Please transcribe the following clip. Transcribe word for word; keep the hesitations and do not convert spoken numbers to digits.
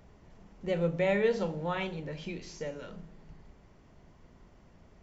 There were barrels of wine in the huge cellar.